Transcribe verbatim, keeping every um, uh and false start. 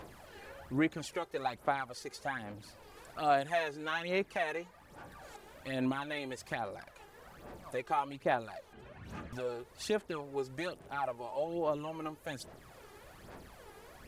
reconstructed like five or six times. Uh, it has ninety-eight Caddy, and my name is Cadillac. They call me Cadillac. The shifter was built out of an old aluminum fence.